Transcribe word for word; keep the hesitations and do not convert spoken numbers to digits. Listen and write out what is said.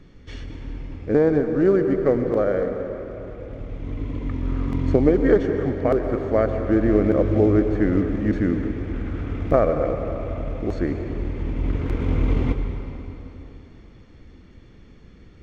And then it really becomes lag. So maybe I should compile it to Flash video and then upload it to YouTube. I don't know. We'll see.